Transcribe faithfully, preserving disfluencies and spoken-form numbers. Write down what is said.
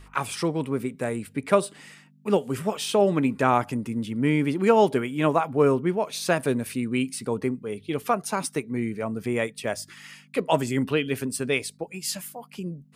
I've struggled with it, Dave, because look, we've watched so many dark and dingy movies. We all do it. You know, that world. We watched Seven a few weeks ago, didn't we? You know, fantastic movie on the V H S. Obviously completely different to this, but it's a fucking